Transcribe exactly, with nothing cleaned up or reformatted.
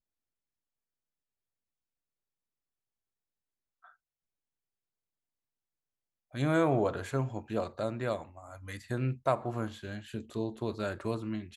因为我的生活比较单调嘛，每天大部分时间是都坐在桌子面前。